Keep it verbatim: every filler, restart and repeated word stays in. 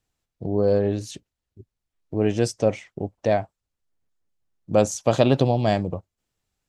وريج... وريجستر وبتاع. بس فخليتهم هم يعملوها.